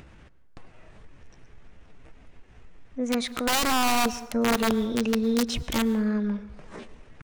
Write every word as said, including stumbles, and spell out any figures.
Зашкварные истории Ильич про маму.